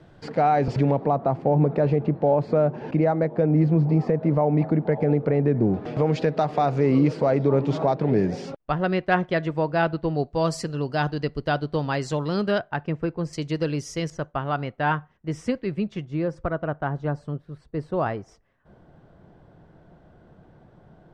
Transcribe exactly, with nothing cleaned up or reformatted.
de uma plataforma que a gente possa criar mecanismos de incentivar o micro e pequeno empreendedor. Vamos tentar fazer isso aí durante os quatro meses. O parlamentar que é advogado tomou posse no lugar do deputado Tomás Holanda, a quem foi concedida licença parlamentar de cento e vinte dias para tratar de assuntos pessoais.